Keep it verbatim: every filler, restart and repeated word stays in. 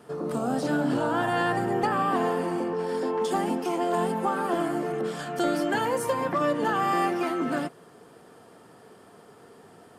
Put your heart out and die, drink it like wine. Those nights they were like and like.